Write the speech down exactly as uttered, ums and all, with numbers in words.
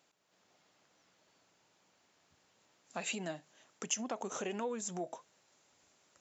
афина почему такой хреновый звук